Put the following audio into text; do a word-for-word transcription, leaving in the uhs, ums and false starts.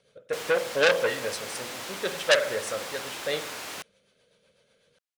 Tem, tem um ponto aí, né? Assim, tudo que a gente vai pensando aqui, a gente tem